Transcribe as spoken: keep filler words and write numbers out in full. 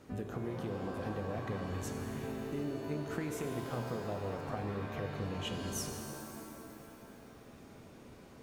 the curriculum of Endoecho is in increasing the comfort level of primary care clinicians.